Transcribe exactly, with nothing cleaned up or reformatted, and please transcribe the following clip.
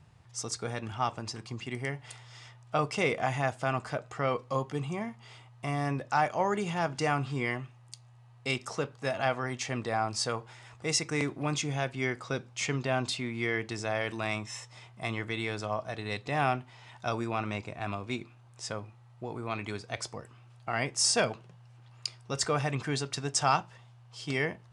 So let's go ahead and hop into the computer here. Okay, I have Final Cut Pro open here, and I already have down here a clip that I've already trimmed down. So basically, once you have your clip trimmed down to your desired length and your videos all edited down, uh, we want to make an M O V. So what we want to do is export. Alright, so let's go ahead and cruise up to the top here